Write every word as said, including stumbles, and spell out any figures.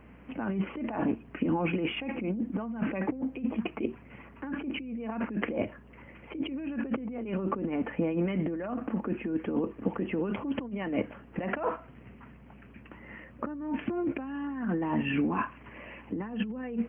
par les séparer, puis range-les chacune dans un flacon étiqueté. Ainsi tu y verras plus clair. Si tu veux, je peux t'aider à les reconnaître et à y mettre de l'ordre pour que tu, pour que tu retrouves ton bien-être. D'accord ? Commençons par la joie. La joie est